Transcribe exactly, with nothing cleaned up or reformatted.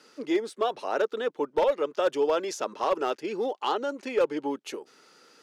ગેમ્સમાં ભારતને ફૂટબોલ રમતા જોવાની સંભાવનાથી હું આનંદથી અભિભૂત છું.